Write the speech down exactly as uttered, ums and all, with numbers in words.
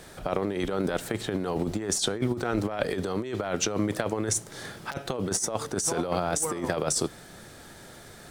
بر آن ایران در فکر نابودی اسرائیل بودند و ادامه برجام میتوانست حتی به ساخت سلاح هسته‌ای توسط